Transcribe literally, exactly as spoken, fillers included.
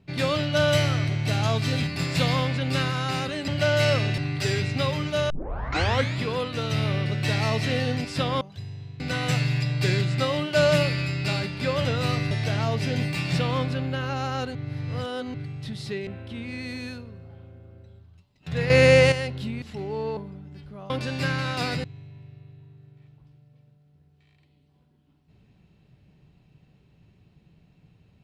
Your love, a thousand songs are not in love. There's no love like your love, a thousand songs. There's no love like your love, a thousand songs are not enough to say thank you. Thank you for the cross tonight.